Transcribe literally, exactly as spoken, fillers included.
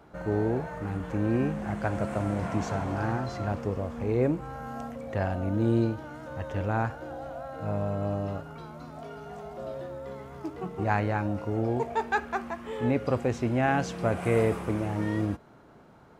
Aku nanti akan ketemu di sana silaturahim, dan ini adalah uh, yayangku. Ini profesinya sebagai penyanyi.